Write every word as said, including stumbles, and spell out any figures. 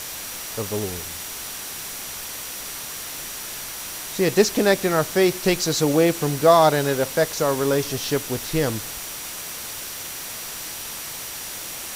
of the Lord. See, a disconnect in our faith takes us away from God, and it affects our relationship with Him.